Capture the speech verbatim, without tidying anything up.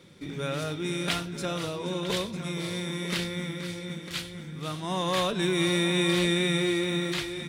بأبي أنت وأمي ومالي